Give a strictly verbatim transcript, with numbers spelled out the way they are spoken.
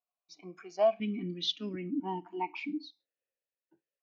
in preserving and restoring their collections.